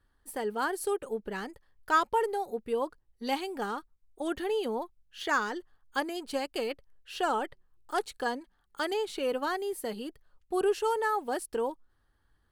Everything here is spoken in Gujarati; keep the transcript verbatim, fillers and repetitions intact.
સલવાર સૂટ ઉપરાંત, કાપડનો ઉપયોગ લહેંગા, ઓઢણીઓ, શાલ અને જેકેટ, શર્ટ, અચકન અને શેરવાની સહિત પુરુષોના વસ્ત્રો